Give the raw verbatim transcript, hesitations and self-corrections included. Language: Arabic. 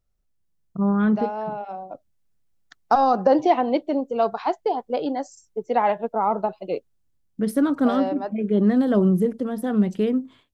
اه عندك حق. ده اه ده انت على النت، انت لو بحثتي هتلاقي ناس كتير على فكره عارضه الحاجات. بس انا كان آه قصدي ما... حاجه، ان انا لو نزلت مثلا مكان